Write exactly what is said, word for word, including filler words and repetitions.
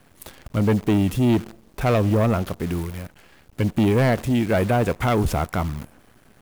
มันเป็นปีที่ถ้าเราย้อนหลังกลับไปดูเนี่ยเป็นปีแรกที่รายได้จากภาคอุตสาหกรรม